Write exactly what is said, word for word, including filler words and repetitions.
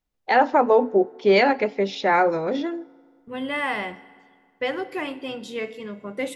Ela falou por que ela quer fechar a loja? Mulher, pelo que eu entendi aqui no contexto,